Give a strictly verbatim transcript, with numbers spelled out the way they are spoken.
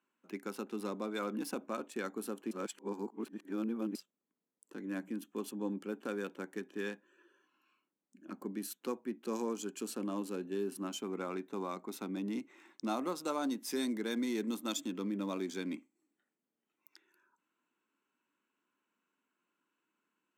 Týka sa to zábavy, ale mne sa páči, ako sa v tých záštvoch tak nejakým spôsobom pretavia také tie akoby stopy toho, že čo sa naozaj deje s našou realitou a ako sa mení. Na rozdávaní cien Grammy jednoznačne dominovali ženy.